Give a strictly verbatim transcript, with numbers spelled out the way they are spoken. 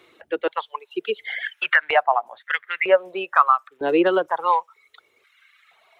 de tots els municipis i també a Palamós. Però podríem dir que a la primavera i la tardor